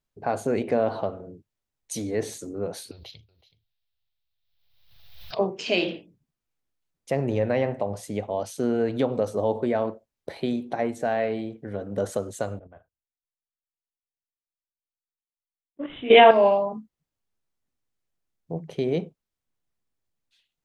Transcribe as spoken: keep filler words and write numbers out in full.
它是一个很结实的实体。OK，像你的那样东西哦，是用的时候会要佩戴在人的身上的吗？不需要哦。OK，